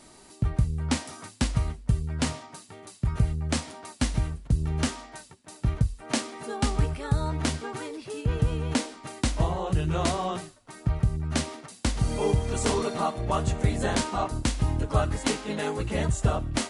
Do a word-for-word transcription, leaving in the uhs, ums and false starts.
Watch it freeze and pop. The clock is ticking and we can't stop.